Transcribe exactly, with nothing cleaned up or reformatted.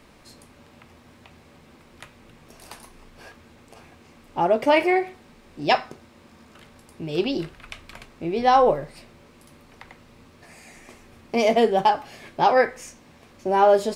Auto clicker? Yep. Maybe. Maybe that'll work. Yeah, that, that works. So now let's just